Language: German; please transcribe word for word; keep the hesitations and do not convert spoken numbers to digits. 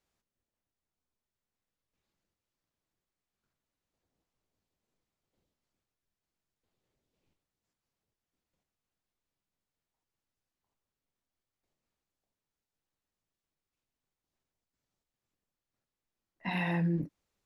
Ähm